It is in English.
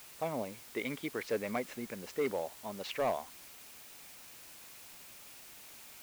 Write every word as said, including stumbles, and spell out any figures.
Finally, the innkeeper said they might sleep in the stable, on the straw.